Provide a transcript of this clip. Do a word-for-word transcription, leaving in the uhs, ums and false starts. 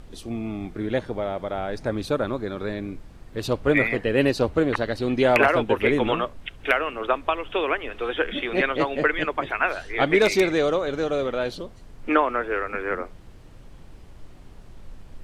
Es un privilegio para, para esta emisora, ¿no? Que nos den esos premios, eh, que te den esos premios, o sea, que ha sido un día claro, bastante porque feliz, como ¿no? No, claro, nos dan palos todo el año, entonces si un día nos dan un premio no pasa nada. Admiro si es de oro, ¿es de oro de verdad eso? No, no es de oro, no es de oro.